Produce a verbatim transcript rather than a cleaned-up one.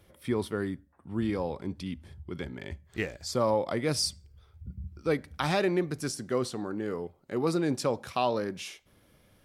feels very real and deep within me. Yeah. So I guess like I had an impetus to go somewhere new. It wasn't until college